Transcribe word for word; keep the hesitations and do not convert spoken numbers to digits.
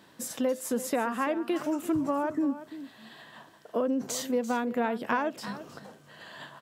ist letztes Jahr heimgerufen worden und wir waren gleich alt.